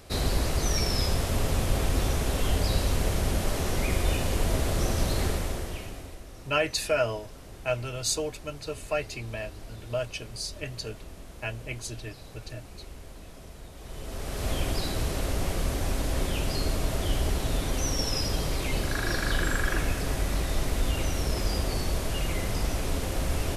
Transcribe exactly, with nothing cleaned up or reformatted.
Night fell, and an assortment of fighting men and merchants entered and exited the tent.